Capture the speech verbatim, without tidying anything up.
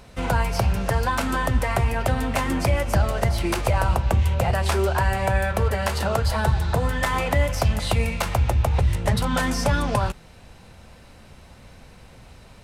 爱情的浪漫带有动感节奏的曲调，表达出爱而不得惆怅，无奈的情绪，但充满向往。